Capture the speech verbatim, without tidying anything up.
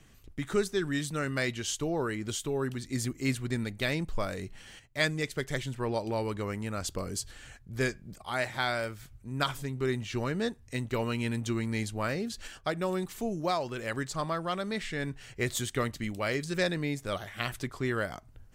because there is no major story, the story was is is within the gameplay, and the expectations were a lot lower going in, I suppose, that I have nothing but enjoyment in going in and doing these waves, like knowing full well that every time I run a mission, it's just going to be waves of enemies that I have to clear out.